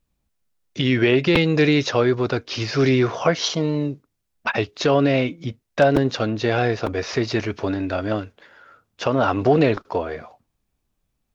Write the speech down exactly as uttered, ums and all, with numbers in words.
이 외계인들이 저희보다 기술이 훨씬 발전해 있다는 전제하에서 메시지를 보낸다면 저는 안 보낼 거예요.